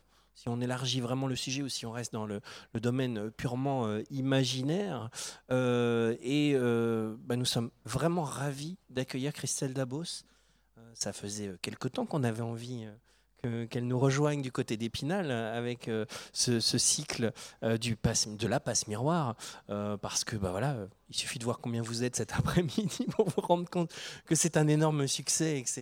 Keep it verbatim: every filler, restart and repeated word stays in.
si on élargit vraiment le sujet ou si on reste dans le, le domaine purement euh, imaginaire. Euh, et euh, bah, nous sommes vraiment ravis d'accueillir Christelle Dabos. Euh, ça faisait quelque temps qu'on avait envie euh, que, qu'elle nous rejoigne du côté d'Épinal avec euh, ce, ce cycle euh, du passe, de la passe miroir. Euh, parce que bah, voilà, il suffit de voir combien vous êtes cet après-midi pour vous rendre compte que c'est un énorme succès et que c'est